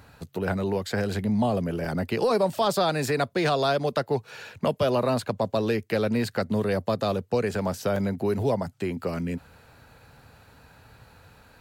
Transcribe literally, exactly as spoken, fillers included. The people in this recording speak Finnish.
Tuli hänen luokse Helsingin Malmille ja näki oivan fasaanin siinä pihalla. Ei muuta kuin nopealla ranskapapan liikkeellä niskat nurin ja pata oli porisemassa ennen kuin huomattiinkaan. Niin